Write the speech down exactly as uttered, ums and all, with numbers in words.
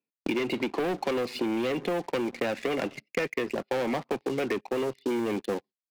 Identificó conocimiento con creación artística, que es la forma más profunda de conocimiento.